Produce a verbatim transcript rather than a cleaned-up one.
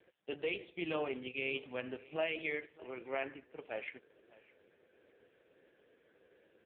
The dates below indicate when the players were granted professional